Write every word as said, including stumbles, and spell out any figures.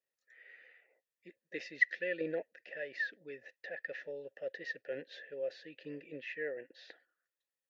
This is clearly not the case with TACAFul participants who are seeking insurance.